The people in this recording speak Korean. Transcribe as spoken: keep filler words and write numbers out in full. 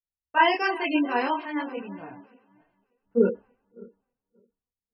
빨간색인가요? 하얀색인가요? 그